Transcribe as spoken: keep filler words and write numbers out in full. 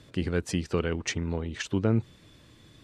takých vecí, ktoré učím mojich študentov.